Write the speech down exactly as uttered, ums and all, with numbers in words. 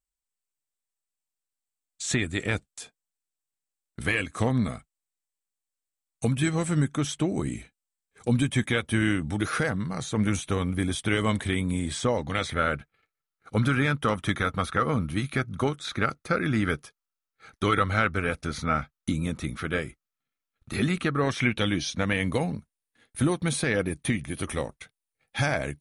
C D ett. Välkomna. Om du har för mycket att stå i, om du tycker att du borde skämmas om du en stund ville ströva omkring i sagornas värld, om du rent av tycker att man ska undvika ett gott skratt här i livet, då är de här berättelserna ingenting för dig. Det är lika bra att sluta lyssna med en gång. För låt mig säga det tydligt och klart. Här